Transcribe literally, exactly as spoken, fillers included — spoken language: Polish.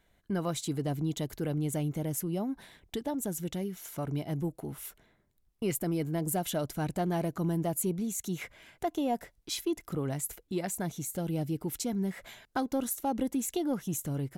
Nowości wydawnicze, które mnie zainteresują, czytam zazwyczaj w formie e-booków. Jestem jednak zawsze otwarta na rekomendacje bliskich, takie jak Świt Królestw, jasna historia wieków ciemnych, autorstwa brytyjskiego historyka